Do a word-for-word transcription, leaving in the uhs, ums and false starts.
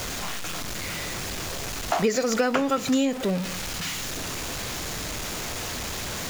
Без разговоров нету.